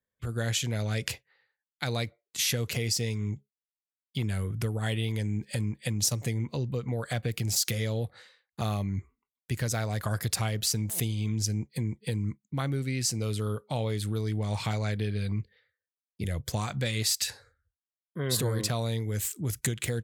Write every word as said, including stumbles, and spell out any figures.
progression. I like, I like showcasing, you know, the writing and, and, and something a little bit more epic in scale. Um, because I like archetypes and themes and in, in my movies. And those are always really well highlighted and, you know, plot based mm-hmm. storytelling with, with good character